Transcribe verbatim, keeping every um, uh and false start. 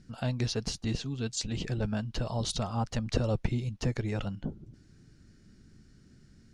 eingesetzt, die zusätzlich Elemente aus der Atemtherapie integrieren.